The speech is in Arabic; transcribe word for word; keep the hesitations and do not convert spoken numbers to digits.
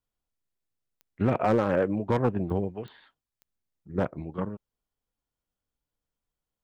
لا انا مجرد ان هو بص. لا مجرد.